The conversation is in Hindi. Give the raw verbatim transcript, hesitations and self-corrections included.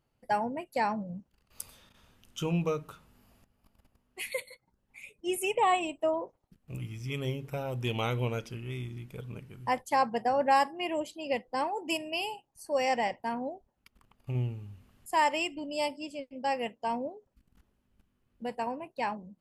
बताऊं मैं क्या हूँ? चुंबक। इजी था ये तो। इजी नहीं था, दिमाग होना चाहिए इजी करने के लिए। अच्छा आप बताओ, रात में रोशनी करता हूँ, दिन में सोया रहता हूँ, हम्म। सारे दुनिया की चिंता करता हूँ। बताओ मैं क्या हूँ?